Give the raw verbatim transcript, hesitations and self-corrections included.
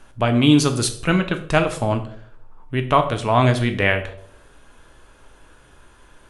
By means of this primitive telephone, we talked as long as we dared.